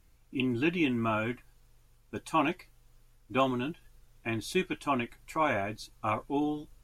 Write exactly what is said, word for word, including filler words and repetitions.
In Lydian mode, the tonic, dominant, and supertonic triads are all